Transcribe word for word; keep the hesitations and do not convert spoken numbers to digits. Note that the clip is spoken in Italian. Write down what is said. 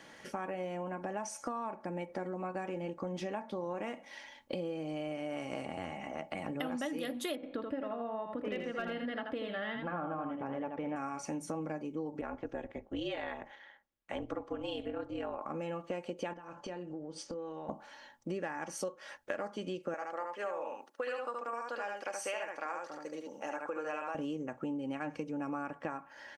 fare una bella scorta, metterlo magari nel congelatore e, e allora è un bel sì. viaggetto, però potrebbe sì, valerne la pena, eh? No, no, ne vale la pena senza ombra di dubbio, anche perché qui è, è improponibile, oddio, a meno che, che ti adatti al gusto diverso, però ti dico, era proprio quello che ho provato l'altra sera, tra l'altro era quello della Barilla, quindi neanche di una marca